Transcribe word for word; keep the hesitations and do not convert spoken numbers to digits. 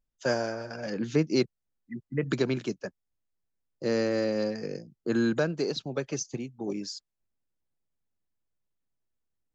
فالفيديو الكليب جميل جدا. آه، الباند اسمه باك ستريت بويز.